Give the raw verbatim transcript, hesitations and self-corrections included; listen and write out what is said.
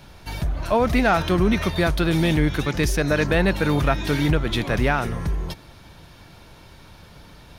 Ho ordinato l'unico piatto del menù che potesse andare bene per un rattolino vegetariano.